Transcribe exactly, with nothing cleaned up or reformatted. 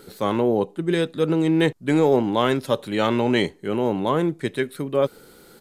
Sanoatly biletleriniň inni diňe online satylýanlygyny, ýöne online petek sowdasy